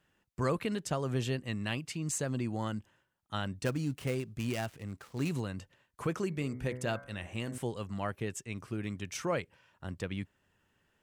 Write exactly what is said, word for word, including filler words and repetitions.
broke into television in nineteen seventy-one on W K B F in Cleveland, quickly being picked up in a handful of markets, including Detroit on W.